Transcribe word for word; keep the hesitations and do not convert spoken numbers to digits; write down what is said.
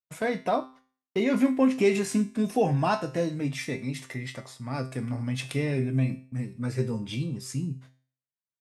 café e tal. E aí eu vi um pão de queijo assim, com um formato até meio diferente do que a gente tá acostumado, que normalmente aqui é meio, meio mais redondinho, assim.